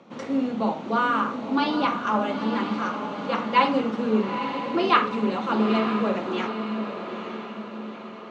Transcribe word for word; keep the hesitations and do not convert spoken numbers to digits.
คือบอกว่าไม่อยากเอาอะไรทั้งนั้นค่ะอยากได้เงินคืนไม่อยากอยู่แล้วค่ะโรงแรมห่วยแบบนี้